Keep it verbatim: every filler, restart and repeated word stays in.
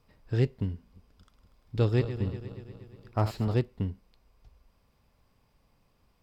Ritten, der Ritten, Affen ritten.